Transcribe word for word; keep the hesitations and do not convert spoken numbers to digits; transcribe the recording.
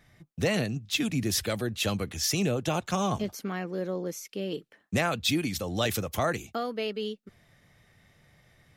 Then Judy discovered Chumba Casino dot com. It's my little escape. Now Judy's the life of the party. Oh, baby.